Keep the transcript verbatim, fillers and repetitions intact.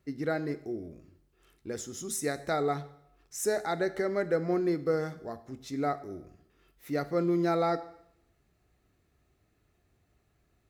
dzranɛ o. Le susu sia ta la, se aɖeke meɖe mɔ nɛ be wòaku tsi la o. Fia ƒe nunyala